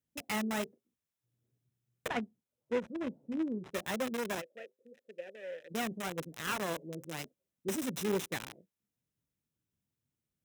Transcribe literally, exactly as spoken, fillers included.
And like, I was really huge, but I don't know that I quite pieced together again until I was an adult was like, this is a Jewish guy.